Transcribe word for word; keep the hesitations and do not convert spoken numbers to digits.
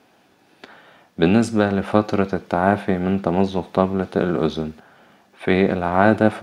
بالنسبة لفترة التعافي من تمزق طبلة الأذن، في العادة